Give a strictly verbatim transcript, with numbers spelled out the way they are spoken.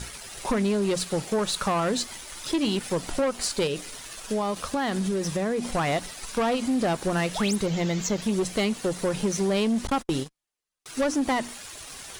Cornelius for horse cars, Kitty for pork steak, while Clem, who is very quiet, brightened up when I came to him and said he was thankful for his lame puppy. Wasn't that